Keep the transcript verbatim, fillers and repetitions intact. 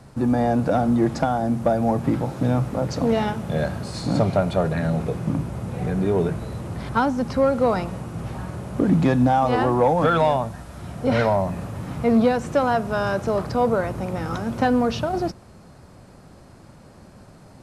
demand on your time by more people, you know, that's all. Yeah. Yeah, it's yeah. sometimes hard to handle, but you gotta deal with it. How's the tour going? Pretty good now yeah. that we're rolling. Very long. Yeah. Very long. And you still have uh, till October, I think now, huh? Ten more shows or something?